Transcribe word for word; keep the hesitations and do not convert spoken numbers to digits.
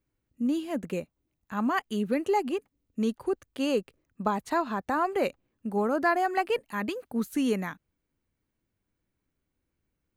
ᱱᱤᱦᱟᱹᱛ ᱜᱮ ! ᱟᱢᱟᱜ ᱤᱵᱷᱮᱱᱴ ᱞᱟᱹᱜᱤᱫ ᱱᱤᱠᱷᱩᱛ ᱠᱮᱠ ᱵᱟᱪᱷᱟᱣ ᱦᱟᱛᱟᱣᱟᱢ ᱨᱮ ᱜᱚᱲᱚ ᱫᱟᱲᱮᱭᱟᱢ ᱞᱟᱹᱜᱤᱫ ᱟᱹᱰᱤᱧ ᱠᱩᱥᱤ ᱮᱱᱟ ᱾